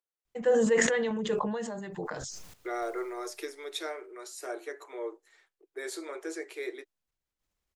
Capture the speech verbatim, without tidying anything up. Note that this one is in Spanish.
Entonces extraño mucho como esas épocas. Claro, no, es que es mucha nostalgia como de esos momentos en que